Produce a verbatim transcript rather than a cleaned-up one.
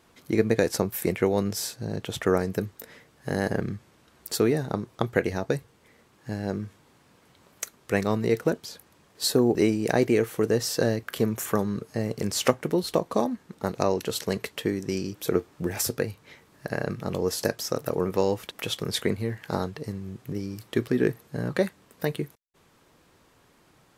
You can pick out some fainter ones uh, just around them. Um, so yeah, I'm, I'm pretty happy. Um, bring on the Eclipse. So the idea for this uh, came from uh, Instructables dot com, and I'll just link to the sort of recipe um, and all the steps that, that were involved just on the screen here and in the doobly-doo. Uh, okay, thank you.